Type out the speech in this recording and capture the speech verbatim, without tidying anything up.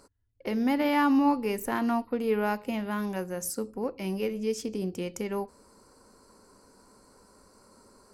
Emmere ya muwogo esaana okuliirwako enva nga za ssupu, engeri gye kiri nti etera